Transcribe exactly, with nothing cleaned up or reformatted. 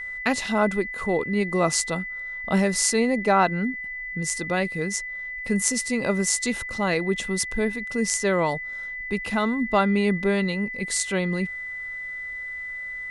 At Hardwick Court near Gloucester, I have seen a garden, Mister Baker's, consisting of a stiff clay which was perfectly sterile, become by mere burning extremely